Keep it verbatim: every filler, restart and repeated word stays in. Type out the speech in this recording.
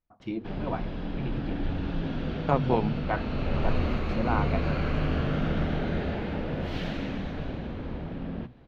ชีสไม่ไหวไม่มีที่เก็บครับผมกันกันเวลากัน